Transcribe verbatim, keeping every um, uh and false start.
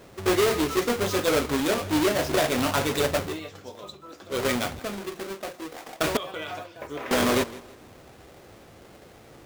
Teoría que siempre puede ser todo el tuyo y viene así a que no, a que te partirías un poco. Pues venga.